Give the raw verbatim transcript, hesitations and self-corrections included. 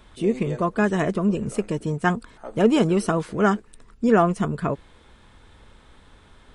主權國家就係一種形式嘅戰爭，有啲人要受苦啦。伊朗尋求